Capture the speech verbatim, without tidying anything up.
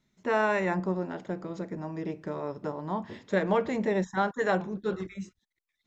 Questa è ancora un'altra cosa che non mi ricordo, no? Cioè, molto interessante dal punto di vista...